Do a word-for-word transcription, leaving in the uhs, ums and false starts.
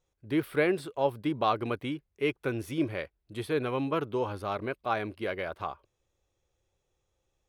The friends of the Bagmati ایک تنظیم ہے جسے نومبر دو ہزار میں قائم کیا گیا تھا۔